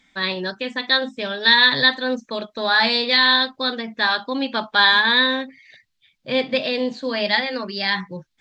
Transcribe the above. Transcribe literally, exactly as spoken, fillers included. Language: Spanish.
Imagino que esa canción la, la transportó a ella cuando estaba con mi papá eh, de- en su era de noviazgo.